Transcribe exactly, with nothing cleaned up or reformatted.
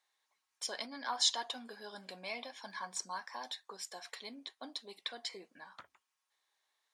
Zur Innenausstattung gehören Gemälde von Hans Marquardt, Gustav Klimt und Viktor Tilgner.